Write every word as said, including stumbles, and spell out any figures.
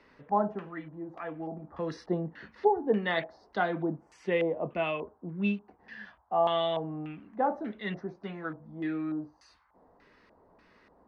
a bunch of reviews I will be posting for the next, I would say, about week. Um, got some interesting reviews.